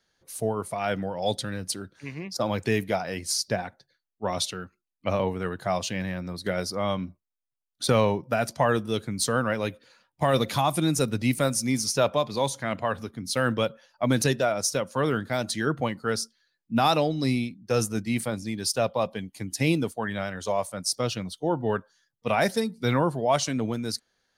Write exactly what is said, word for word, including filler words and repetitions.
four or five more alternates or mm-hmm. something. Like they've got a stacked roster uh, over there with Kyle Shanahan and those guys. Um, so that's part of the concern, right? Like part of the confidence that the defense needs to step up is also kind of part of the concern. But I'm going to take that a step further and kind of to your point, Chris. Not only does the defense need to step up and contain the 49ers offense, especially on the scoreboard, but I think in order for Washington to win this